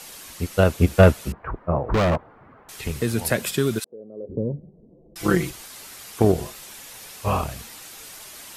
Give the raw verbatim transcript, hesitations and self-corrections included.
eleven, twelve, thirteen. Here's a texture with the same L F O. three, four, five.